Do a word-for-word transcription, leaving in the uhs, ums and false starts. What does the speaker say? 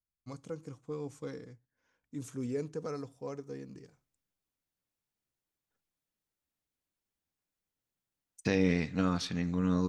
muestran que el juego fue influyente para los jugadores de hoy en día. Sí, no, sin ninguna